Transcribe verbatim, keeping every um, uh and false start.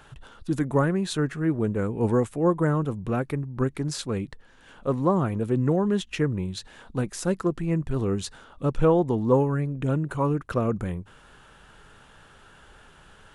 Through the grimy surgery window, over a foreground of blackened brick and slate, a line of enormous chimneys, like cyclopean pillars, upheld the lowering, dun-colored cloud bank.